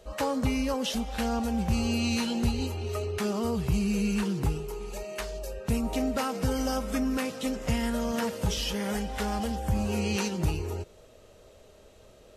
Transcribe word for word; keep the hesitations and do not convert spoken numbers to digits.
Only you should come and heal me, oh heal me. Thinking about the love we're making and a life for sharing, come and feel me.